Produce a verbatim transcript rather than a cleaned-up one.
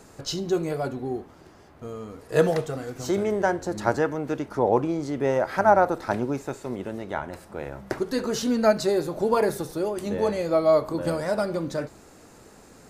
진정해가지고 어, 애 먹었잖아요. 경찰이. 시민단체 자제분들이 그 어린이집에 하나라도 다니고 있었으면 이런 얘기 안 했을 거예요. 그때 그 시민단체에서 고발했었어요. 인권위에다가 그 네. 해당 경찰